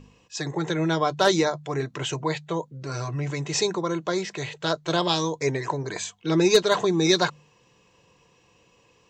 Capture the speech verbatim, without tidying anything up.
se encuentra en una batalla por el presupuesto de dos mil veinticinco para el país que está trabado en el Congreso. La medida trajo inmediatas